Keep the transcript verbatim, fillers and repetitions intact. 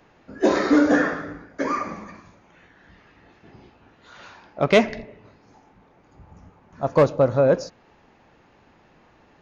Okay, of course per hertz.